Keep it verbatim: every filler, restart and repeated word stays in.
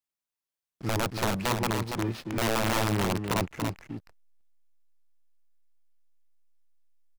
Je retire bien volontiers l'amendement numéro trente-huit.